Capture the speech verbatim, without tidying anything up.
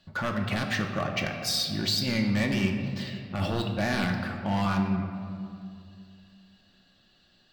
carbon capture projects. You're seeing many uh, hold back on